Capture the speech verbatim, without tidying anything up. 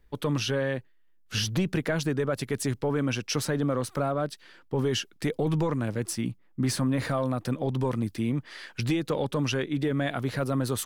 o tom, že vždy pri každej debate, keď si povieme, že čo sa ideme rozprávať, povieš, tie odborné veci by som nechal na ten odborný tím. Vždy je to o tom, že ideme a vychádzame zo